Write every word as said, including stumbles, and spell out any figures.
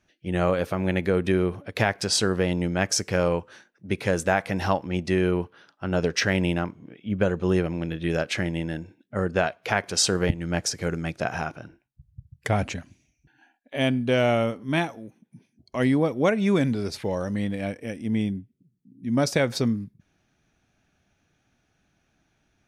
You know, if I'm going to go do a cactus survey in New Mexico, because that can help me do another training, I'm, you better believe I'm going to do that training and or that cactus survey in New Mexico to make that happen. Gotcha. And uh, Matt, are you what? What are you into this for? I mean, I, I mean, you must have some